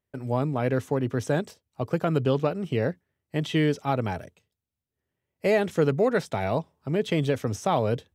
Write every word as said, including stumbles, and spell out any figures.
one, lighter forty percent, I'll click on the build button here and choose automatic. And for the border style, I'm going to change it from solid